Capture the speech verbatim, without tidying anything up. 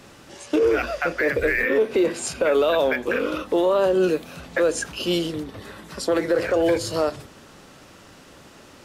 يا سلام وال مسكين حسب ما نقدر نخلصها.